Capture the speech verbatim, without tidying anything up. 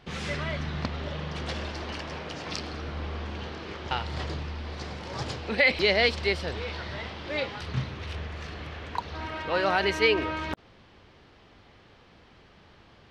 ये है station royal Honey Singh.